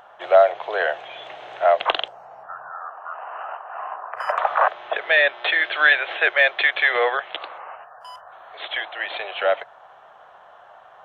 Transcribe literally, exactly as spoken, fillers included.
You loud and clear. Out. Hitman two three, this is Hitman two two, over. This is two three, senior traffic.